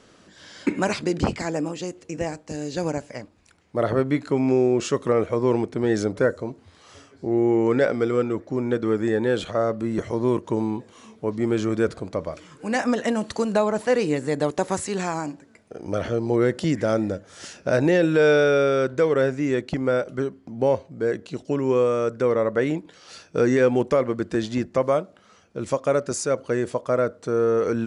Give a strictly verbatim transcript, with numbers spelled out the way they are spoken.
مرحبا بك على موجات إذاعة جوهرة اف ام. مرحبا بكم وشكرا للحضور المتميز متاعكم، ونأمل أنه تكون ندوة ذي ناجحة بحضوركم وبمجهوداتكم طبعا، ونأمل أنه تكون دورة ثرية زادة وتفاصيلها عندك. مرحبا، أكيد عندنا هنا الدورة هذه كما بون كي يقولوا الدورة أربعين هي مطالبة بالتجديد طبعا. الفقرات السابقة هي فقرات